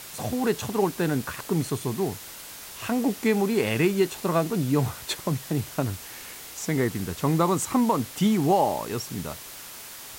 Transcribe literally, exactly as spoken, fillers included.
서울에 쳐들어올 때는 가끔 있었어도 한국 괴물이 엘에이에 쳐들어간 건 이 영화 처음이 아닌가 하는 생각이 듭니다. 정답은 삼 번 디워였습니다.